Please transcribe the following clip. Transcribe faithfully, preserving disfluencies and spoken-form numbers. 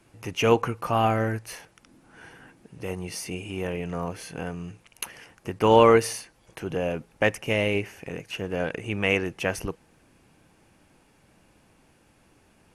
the Joker card. Then you see here, you know, um, the doors to the Batcave. Actually, the, he made it just look